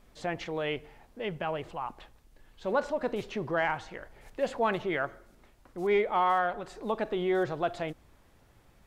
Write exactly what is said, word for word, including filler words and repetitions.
essentially they've belly flopped. So let's look at these two graphs here. This one here, we are, let's look at the years of, let's say,